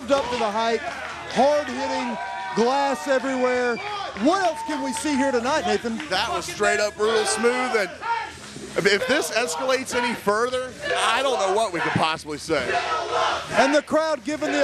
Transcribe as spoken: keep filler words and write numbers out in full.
Up to the height, hard hitting, glass everywhere. What else can we see here tonight, Nathan? That was straight up brutal smooth, and if this escalates any further, I don't know what we could possibly say. And the crowd giving the